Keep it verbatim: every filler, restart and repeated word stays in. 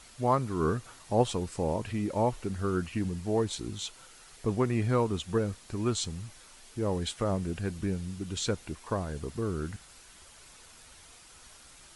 Wanderer also thought he often heard human voices, but when he held his breath to listen, he always found it had been the deceptive cry of a bird.